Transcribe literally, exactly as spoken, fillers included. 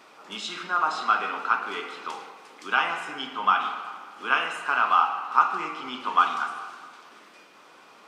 西船橋までの各駅と浦安に止まり、浦安からは各駅に止まります。